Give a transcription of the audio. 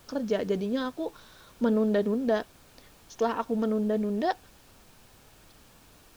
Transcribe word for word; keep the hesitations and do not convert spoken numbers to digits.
kerja, jadinya aku menunda-nunda. Setelah aku menunda-nunda,